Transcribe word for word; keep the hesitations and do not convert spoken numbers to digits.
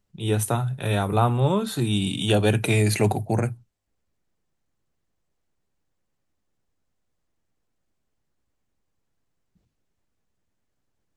Y ya está, eh, hablamos y, y a ver qué es lo que ocurre.